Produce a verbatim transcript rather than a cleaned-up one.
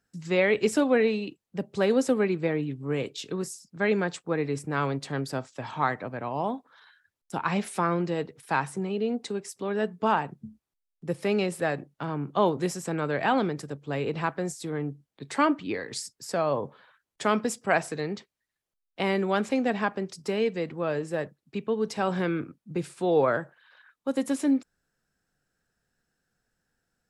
very, it's already, the play was already very rich. It was very much what it is now in terms of the heart of it all. So I found it fascinating to explore that. But the thing is that, um, oh, this is another element to the play. It happens during the Trump years. So Trump is president. And one thing that happened to David was that people would tell him before, well, that doesn't